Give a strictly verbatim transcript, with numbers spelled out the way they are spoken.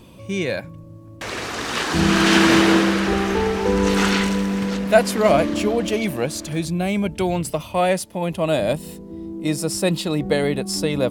here. That's right, George Everest, whose name adorns the highest point on Earth, is essentially buried at sea level.